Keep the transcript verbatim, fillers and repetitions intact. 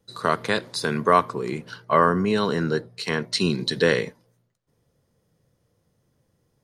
Croquettes and broccoli are our meal in the canteen today.